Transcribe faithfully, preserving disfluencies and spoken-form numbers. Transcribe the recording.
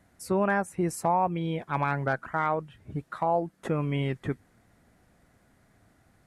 Soon as he saw me among the crowd, he called to me to